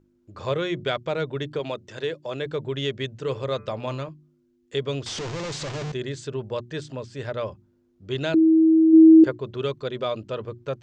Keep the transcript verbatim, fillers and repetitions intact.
ଘରୋଇ ବ୍ୟାପାରଗୁଡ଼ିକ ମଧ୍ୟରେ ଅନେକଗୁଡ଼ିଏ ବିଦ୍ରୋହର ଦମନ ଏବଂ ଷୋହଳଶହ ତିରିଶ ରୁ ବତିଶ ମସିହାର ବିନାଶକୁ ଦୂର କରିବା ଅନ୍ତର୍ଭୁକ୍ତ ଥିଲା ।